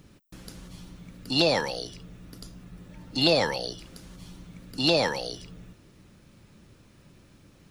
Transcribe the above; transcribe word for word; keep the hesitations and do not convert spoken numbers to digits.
Laurel, laurel, laurel.